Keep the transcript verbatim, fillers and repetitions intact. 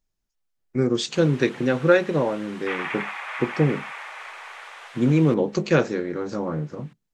으로 시켰는데 그냥 후라이드가 왔는데 보 보통 님은 어떻게 하세요? 이런 상황에서?